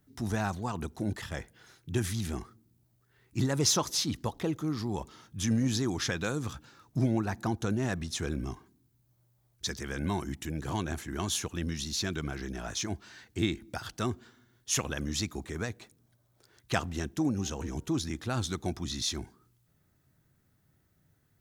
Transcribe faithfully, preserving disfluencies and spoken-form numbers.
pouvait avoir de concret, de vivant. Il l'avait sortie pour quelques jours du musée aux chefs-d'œuvre où on la cantonnait habituellement. Cet événement eut une grande influence sur les musiciens de ma génération et, partant, sur la musique au Québec, car bientôt nous aurions tous des classes de composition.